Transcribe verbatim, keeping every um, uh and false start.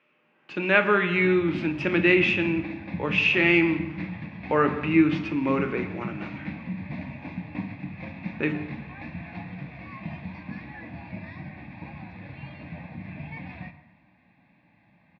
to never use intimidation or shame or abuse to motivate one another. They've